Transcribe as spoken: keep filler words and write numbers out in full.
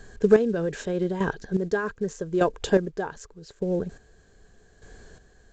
The rainbow had faded out, and the darkness of the October dusk was falling.